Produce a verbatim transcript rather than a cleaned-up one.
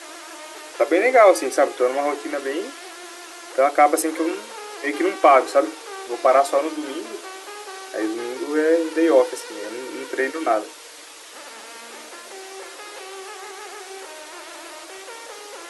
Tá bem legal, assim, sabe? Tô numa rotina bem... Então acaba assim que eu meio que não paro, sabe? Vou parar só no domingo. Aí domingo é day off, assim, eu não, não treino nada.